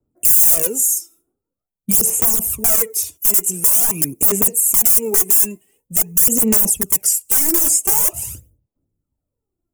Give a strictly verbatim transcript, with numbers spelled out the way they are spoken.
is your self-worth and its value? Is it sitting within the busyness with external stuff?